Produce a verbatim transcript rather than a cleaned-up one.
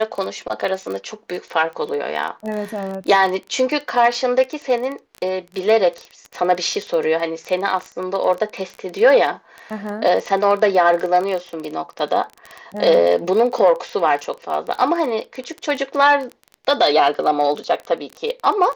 konuşmak arasında çok büyük fark oluyor ya. Evet evet. Yani çünkü karşındaki senin e, bilerek sana bir şey soruyor. Hani seni aslında orada test ediyor ya. E, sen orada yargılanıyorsun bir noktada. Evet. E, bunun korkusu var çok fazla. Ama hani küçük çocuklarda da yargılama olacak tabii ki. Ama